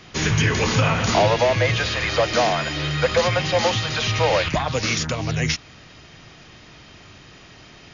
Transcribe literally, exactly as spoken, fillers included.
To deal with that. All of our major cities are gone. The governments are mostly destroyed. Babidi's domination.